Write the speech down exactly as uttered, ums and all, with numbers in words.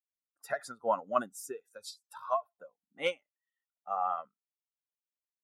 Texans going one and six. That's just tough though, man. Um,